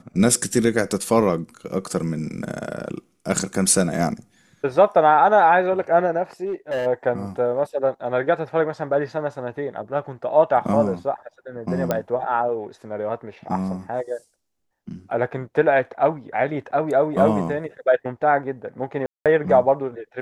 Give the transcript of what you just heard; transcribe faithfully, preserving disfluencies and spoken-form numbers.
ناس كتير رجعت تتفرج اكتر من آه، اخر كام سنة يعني. بالظبط. انا انا عايز اقول لك انا نفسي آه، اه. كنت آه، مثلا انا رجعت اتفرج مثلا بقالي سنه سنتين. قبلها كنت قاطع اه. خالص بقى، حسيت ان الدنيا اه. بقت واقعه والسيناريوهات مش احسن اه. حاجه. مم. لكن طلعت قوي، عليت قوي قوي قوي قوي اه. تاني، فبقت ممتعه جدا. ممكن يبقى يرجع اه. برضو